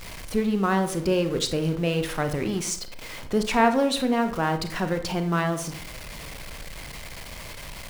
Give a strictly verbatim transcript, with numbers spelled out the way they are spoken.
thirty miles a day which they had made farther east, the travelers were now glad to cover ten miles